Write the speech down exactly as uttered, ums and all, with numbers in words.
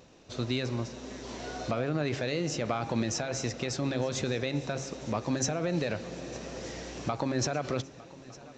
sus diezmos. Va a haber una diferencia, va a comenzar, si es que es un negocio de ventas, va a comenzar a vender, va a comenzar a prosperar.